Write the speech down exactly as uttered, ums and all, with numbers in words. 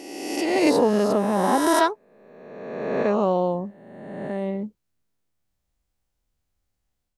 한두 장? 어.